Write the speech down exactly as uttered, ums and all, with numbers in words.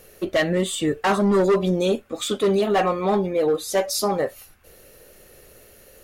est à Monsieur Arnaud Robinet, pour soutenir l'amendement numéro sept cent neuf.